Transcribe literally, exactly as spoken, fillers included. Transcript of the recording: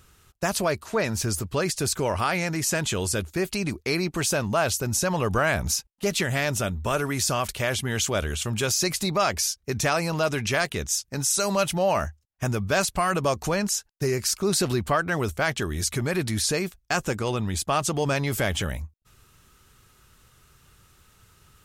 That's why Quince is the place to score high-end essentials at fifty to eighty percent less than similar brands. Get your hands on buttery soft cashmere sweaters from just sixty bucks, Italian leather jackets, and so much more. And the best part about Quince, they exclusively partner with factories committed to safe, ethical, and responsible manufacturing.